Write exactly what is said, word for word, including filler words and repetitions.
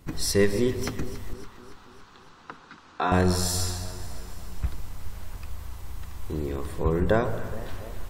save it as in your folder